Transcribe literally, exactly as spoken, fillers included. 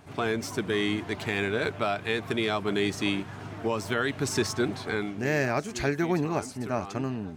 plans to be the candidate, but Anthony Albanese was very persistent and 네, 아주 잘 되고 있는 것 같습니다. 저는